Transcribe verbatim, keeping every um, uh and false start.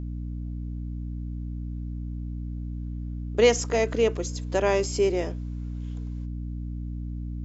брестская крепость вторая серия